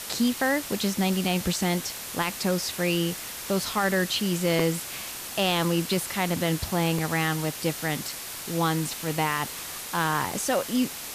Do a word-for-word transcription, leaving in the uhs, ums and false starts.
kefir, which is ninety-nine percent lactose-free, those harder cheeses, and we've just kind of been playing around with different ones for that. Uh, so you